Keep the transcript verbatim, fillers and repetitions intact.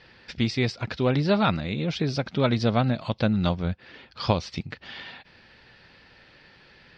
Wpis jest aktualizowany i już jest zaktualizowany o ten nowy hosting.